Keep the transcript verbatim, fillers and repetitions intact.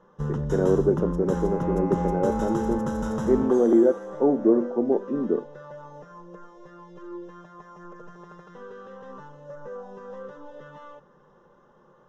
Es ganador del Campeonato Nacional de Canadá tanto en modalidad outdoor como indoor.